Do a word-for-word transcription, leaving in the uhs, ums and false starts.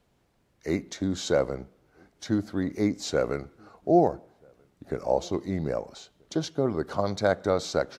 eight two seven, two three eight seven, or you can also email us. Just go to the Contact Us section